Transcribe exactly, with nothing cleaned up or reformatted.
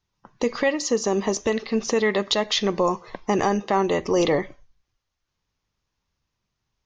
The criticism has been considered objectionable and unfounded later.